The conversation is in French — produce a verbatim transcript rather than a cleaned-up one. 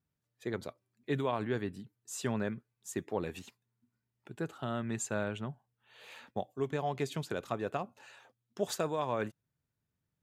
C'est comme ça. Édouard lui avait dit, si on aime, c'est pour la vie. Peut-être un message, non ? Bon, l'opéra en question, c'est la Traviata. Pour savoir... Euh,